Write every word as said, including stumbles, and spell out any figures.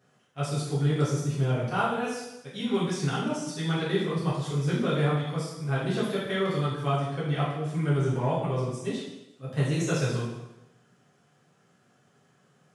hast du das Problem, dass es nicht mehr rentabel ist. Bei ihnen wohl ein bisschen anders, deswegen meinte er, nee, für uns macht das schon Sinn, weil wir haben die Kosten halt nicht auf der Payroll, sondern quasi können die abrufen, wenn wir sie brauchen, aber sonst nicht. Aber per se ist das ja so.